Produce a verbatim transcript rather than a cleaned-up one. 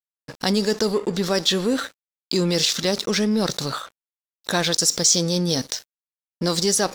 Они готовы убивать живых и умерщвлять уже мертвых. Кажется, спасения нет. Но внезапно